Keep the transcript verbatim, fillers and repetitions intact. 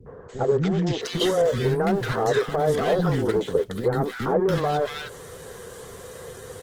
Aber die, die ich vorher genannt habe, fallen auch in die Rubrik. Wir haben alle mal